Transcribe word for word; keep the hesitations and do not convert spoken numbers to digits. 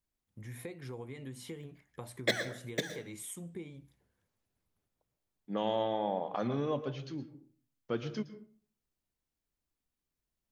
Du fait que je revienne de Syrie, parce que vous considérez qu'il y a des sous-pays. Non, ah non, non, non, pas du tout. Pas du tout.